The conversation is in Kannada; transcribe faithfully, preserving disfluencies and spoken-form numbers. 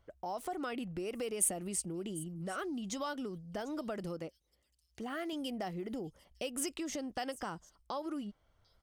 ಆಫರ್ ಮಾಡಿದ್ ಬೇರ್ಬೇರೆ ಸರ್ವಿಸ್ ನೋಡಿ ನಾನ್ ನಿಜವಾಗ್ಲೂ ದಂಗ್ ಬಡ್ದ್‌ಹೋದೆ. ಪ್ಲಾನಿಂಗಿಂದ ಹಿಡ್ದು ಎಕ್ಸಿಕ್ಯೂಷನ್ ತನಕ ಅವ್ರು